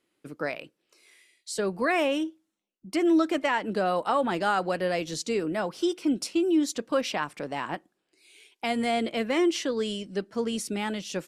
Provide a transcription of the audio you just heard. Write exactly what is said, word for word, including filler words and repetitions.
of Gray. So Gray didn't look at that and go, oh my God, what did I just do? No, he continues to push after that. And then eventually the police managed to